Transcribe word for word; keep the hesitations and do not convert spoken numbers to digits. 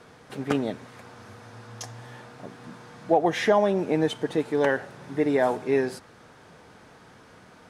convenient. What we're showing in this particular video is